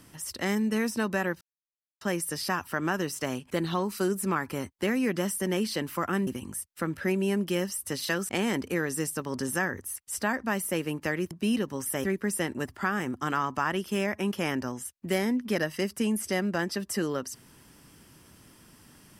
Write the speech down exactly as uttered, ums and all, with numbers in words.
And there's no better place to shop for Mother's Day than Whole Foods Market. They're your destination for unbeatings, from premium gifts to shows and irresistible desserts. Start by saving thirty beatable save three percent with Prime on all body care and candles. Then get a fifteen stem bunch of tulips